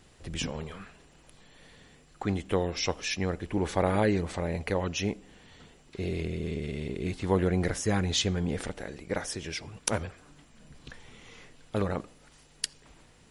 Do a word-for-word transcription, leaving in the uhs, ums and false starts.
bisogno. Quindi to, so, Signore, che Tu lo farai e lo farai anche oggi e, e Ti voglio ringraziare insieme ai miei fratelli. Grazie Gesù. Amen. Allora,